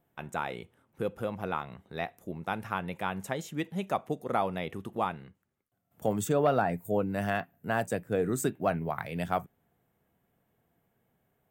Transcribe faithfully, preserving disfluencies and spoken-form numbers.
อันใจเพื่อเพิ่มพลังและภูมิต้านทานในการใช้ชีวิตให้กับพวกเราในทุกๆวันผมเชื่อว่าหลายคนนะฮะน่าจะเคยรู้สึกหวั่นไหวนะครับ